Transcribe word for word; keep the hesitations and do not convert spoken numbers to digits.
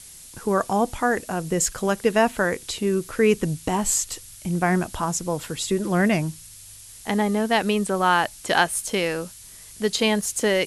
who are all part of this collective effort to create the best environment possible for student learning. And I know that means a lot to us too. The chance to